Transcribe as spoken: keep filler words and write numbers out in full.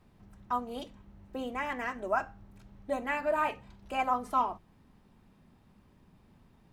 เอางี้ปีหน้านะหรือว่าเดือนหน้าก็ได้แกลองสอบ